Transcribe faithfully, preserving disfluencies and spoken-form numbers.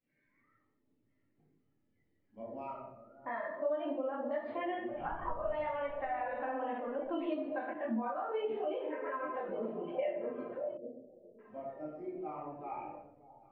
হ্যাঁ তো বলি গোলাপ গাছের কথা বলে আমার একটা ব্যাপার মনে পড়লো, তুমি ব্যাপারটা বলো আমি শুনি, তারপর আমারটা বলি।